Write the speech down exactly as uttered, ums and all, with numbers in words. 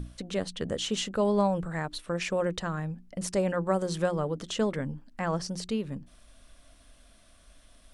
suggested that she should go alone perhaps for a shorter time and stay in her brother's villa with the children, Alice and Stephen.